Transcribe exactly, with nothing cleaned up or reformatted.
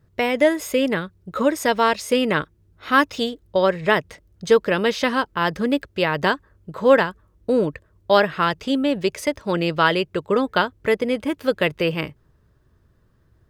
पैदल सेना, घुड़सवार सेना, हाथी और रथ, जो क्रमशः आधुनिक प्यादा, घोड़ा, ऊँट और हाथी में विकसित होने वाले टुकड़ों का प्रतिनिधित्व करते हैं।